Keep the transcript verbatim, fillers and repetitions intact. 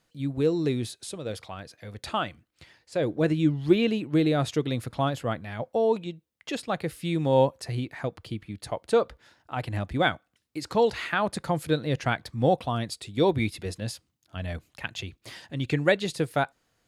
you will lose some of those clients over time. So whether you really, really are struggling for clients right now, or you'd just like a few more to he- help keep you topped up, I can help you out. It's called How to Confidently Attract More Clients to Your Beauty Business. I know, catchy. And you can register for